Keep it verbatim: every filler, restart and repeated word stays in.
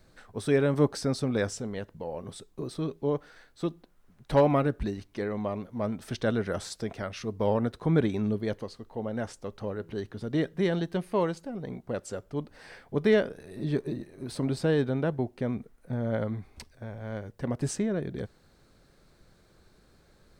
Och så är det en vuxen som läser med ett barn. Och så, och så, och så tar man repliker och man, man förställer rösten kanske. Och barnet kommer in och vet vad ska komma i nästa och tar repliker. Så det, det är en liten föreställning på ett sätt. Och, och det, som du säger, den där boken eh, eh, tematiserar ju det.